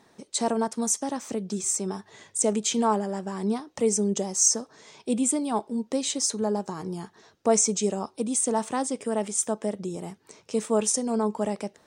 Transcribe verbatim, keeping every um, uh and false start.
C'era un'atmosfera freddissima. Si avvicinò alla lavagna, prese un gesso e disegnò un pesce sulla lavagna. Poi si girò e disse la frase che ora vi sto per dire, che forse non ho ancora capito.